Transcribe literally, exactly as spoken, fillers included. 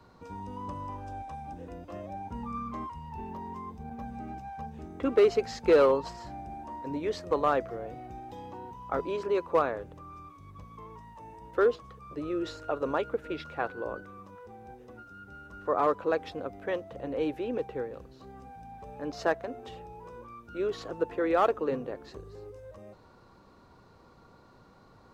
Two basic skills in the use of the library are easily acquired. First, the use of the microfiche catalog for our collection of print and A V materials, and second, use of the periodical indexes